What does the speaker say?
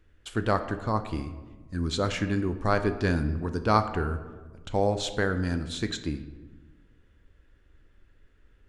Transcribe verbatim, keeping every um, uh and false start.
for Doctor Cocky and was ushered into a private den where the doctor, a tall, spare man of sixty,